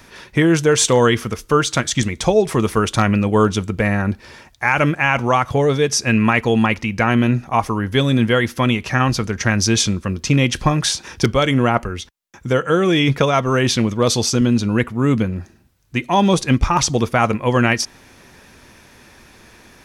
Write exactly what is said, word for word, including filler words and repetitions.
Here's their story for the first time, excuse me, told for the first time in the words of the band. Adam Ad Rock Horowitz and Michael Mike D. Diamond offer revealing and very funny accounts of their transition from the teenage punks to budding rappers. Their early collaboration with Russell Simmons and Rick Rubin, the almost impossible to fathom overnights.